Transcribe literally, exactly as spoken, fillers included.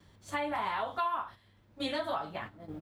ใช่แล้วก็มีเรื่องจะบอกอีกอย่างหนึ่ง